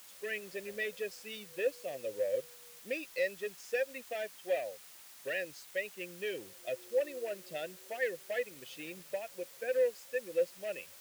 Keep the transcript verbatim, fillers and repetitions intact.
Springs, and you may just see this on the road. Meet Engine seventy-five twelve, brand spanking new, a twenty-one ton firefighting machine bought with federal stimulus money.